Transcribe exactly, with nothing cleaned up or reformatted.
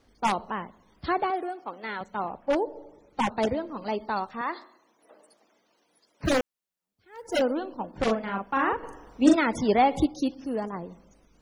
ต่อไปถ้าได้เรื่องของ now ต่อปุ๊บต่อไปเรื่องของอะไรต่อคะ pronoun ถ้าเจอเรื่องของ pronoun ปั๊บวินาทีแรกที่คิดคืออะไร